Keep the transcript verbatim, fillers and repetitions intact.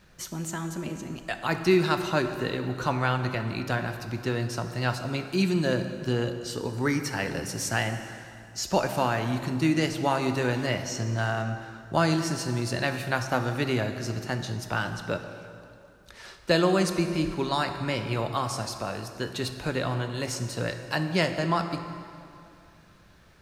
This one sounds amazing. I do have hope that it will come around again, that you don't have to be doing something else. I mean, even the, the sort of retailers are saying, Spotify, you can do this while you're doing this, and um, while you listen to the music, and everything has to have a video because of attention spans. But there'll always be people like me, or us I suppose, that just put it on and listen to it. And yeah, they might be